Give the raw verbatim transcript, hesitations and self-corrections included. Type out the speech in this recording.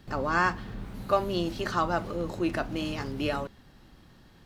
แต่ว่าก็มีที่เขาแบบเออคุยกับเมย์อย่างเดียว